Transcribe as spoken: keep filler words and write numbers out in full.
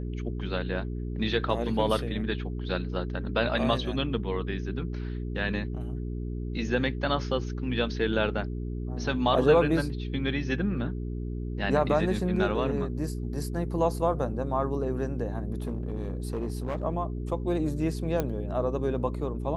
Çok güzel ya. Ninja Kaplumbağalar şey filmi ya. de çok güzeldi zaten. Ben Aynen. animasyonlarını da bu arada izledim. Yani Hı-hı. izlemekten asla sıkılmayacağım serilerden. Mesela Aynen. Marvel Acaba evreninden biz hiç filmleri izledin mi? Yani Ya ben de izlediğin şimdi filmler var mı? e, Dis- Disney Plus var bende. Marvel evreninde hani bütün e, serisi var ama çok böyle izleyesim gelmiyor yani. Arada böyle bakıyorum falan.